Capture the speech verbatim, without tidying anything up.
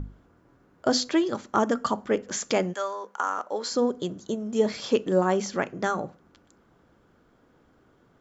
A string of other corporate scandals are also in Indian headlines right now